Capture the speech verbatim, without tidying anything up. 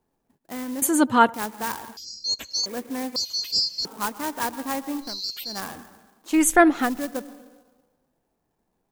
And this is a podcast ad. Listeners, podcast advertising from an ad. Choose from hundreds of